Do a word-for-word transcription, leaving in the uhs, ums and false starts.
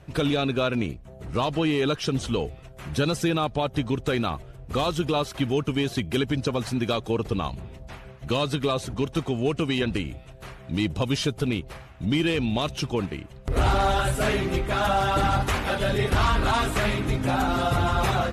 కళ్యాణ్ గారిని రాబోయే ఎలక్షన్స్ లో జనసేన పార్టీ గుర్తైన గాజు గ్లాస్ కి ఓటు వేసి గెలిపించవలసిందిగా కోరుతున్నాం. గాజు గ్లాస్ గుర్తుకు ఓటు వేయండి. మీ భవిష్యత్తుని మీరే మార్చుకోండి.